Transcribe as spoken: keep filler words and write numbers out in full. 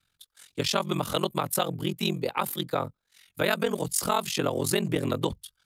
ישב במחנות מעצר בריטיים באפריקה, והיה בין רוצחיו של הרוזן ברנדוט,